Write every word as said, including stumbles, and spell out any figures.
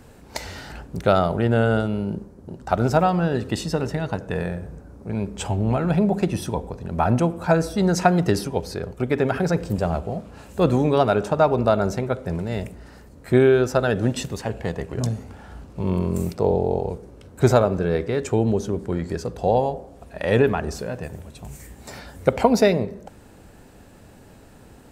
그러니까 우리는 다른 사람을 이렇게 시선을 생각할 때 우리는 정말로 행복해질 수가 없거든요. 만족할 수 있는 삶이 될 수가 없어요. 그렇기 때문에 항상 긴장하고 또 누군가가 나를 쳐다본다는 생각 때문에 그 사람의 눈치도 살펴야 되고요. 네. 음, 또 그 사람들에게 좋은 모습을 보이기 위해서 더 애를 많이 써야 되는 거죠. 그러니까 평생